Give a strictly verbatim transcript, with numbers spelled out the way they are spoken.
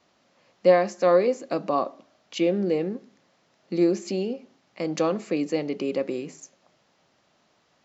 There Are stories about Jim Lim Liu Si and John Fraser in The Database